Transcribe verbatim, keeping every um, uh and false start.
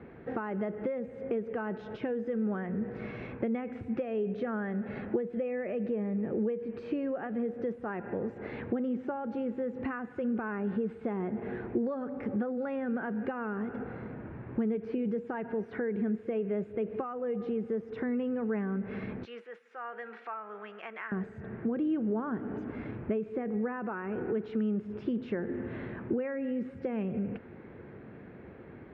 that this is God's chosen one. The next day, John was there again with two of his disciples. When he saw Jesus passing by, he said, "Look, the Lamb of God." When the two disciples heard him say this, they followed Jesus, turning around. Jesus saw them following and asked, "What do you want?" They said, "Rabbi," which means teacher, "where are you staying?"